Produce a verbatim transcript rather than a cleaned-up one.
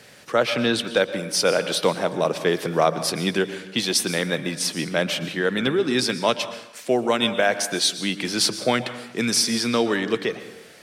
impression is. With that being said, I just don't have a lot of faith in Robinson either. He's just the name that needs to be mentioned here. I mean, there really isn't much for running backs this week. Is this a point in the season, though, where you look at